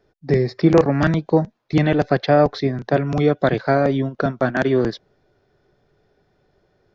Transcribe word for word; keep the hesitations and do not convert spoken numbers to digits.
De estilo románico, tiene la fachada occidental muy aparejada y un campanario de espadana.